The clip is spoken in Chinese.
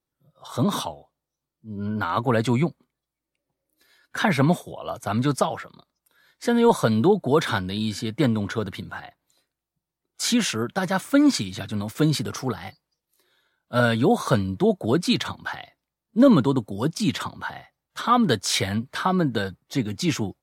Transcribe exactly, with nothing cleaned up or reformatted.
很好拿过来就用，看什么火了咱们就造什么。现在有很多国产的一些电动车的品牌，其实大家分析一下就能分析得出来。呃，有很多国际厂牌，那么多的国际厂牌，他们的钱，他们的这个技术